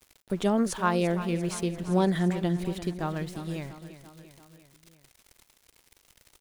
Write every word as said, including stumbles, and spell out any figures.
For John's hire, he received one hundred fifty dollars a year.